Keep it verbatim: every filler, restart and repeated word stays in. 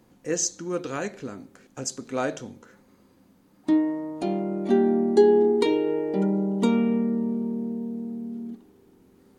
Es-Dur-Dreiklang als Begleitung.